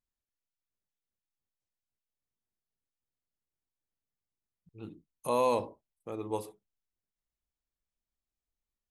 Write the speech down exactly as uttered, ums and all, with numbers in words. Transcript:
اه، فهد البطل.